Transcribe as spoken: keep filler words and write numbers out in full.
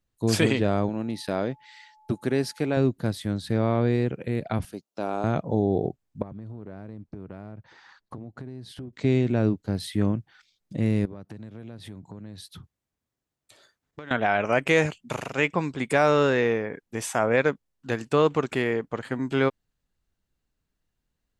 cosas Sí. ya uno ni sabe. ¿Tú crees que la educación se va a ver eh, afectada o va a mejorar, empeorar? ¿Cómo crees tú que la educación eh, va a tener relación con esto? Bueno, la verdad que es re complicado de, de saber del todo porque, por ejemplo,